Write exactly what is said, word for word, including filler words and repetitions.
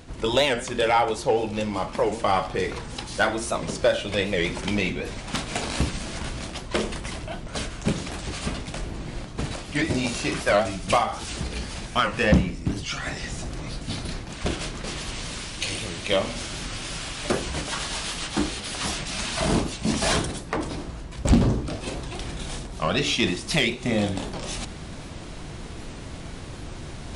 The Lancer that I was holding in my profile pic, that was something special they made for me, but getting these shits out of these boxes aren't that easy. Let's try this. Okay, here we go. Oh, this shit is taped in.